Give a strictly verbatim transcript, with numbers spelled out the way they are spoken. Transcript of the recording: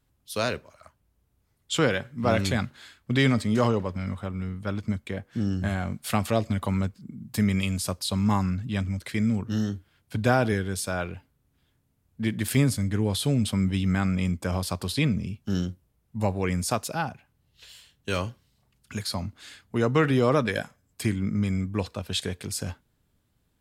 Så är det bara. Så är det, verkligen. Mm. Och det är ju någonting jag har jobbat med mig själv nu väldigt mycket. Mm. Eh, framförallt när det kommer till min insats som man gentemot kvinnor. Mm. För där är det så här... Det, det finns en gråzon som vi män inte har satt oss in i. Mm. Vad vår insats är. Ja. Liksom. Och jag började göra det till min blotta förskräckelse.